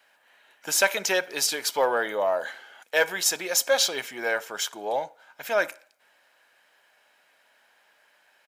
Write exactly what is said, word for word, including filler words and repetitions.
The second tip is to explore where you are. Every city, especially if you're there for school, I feel like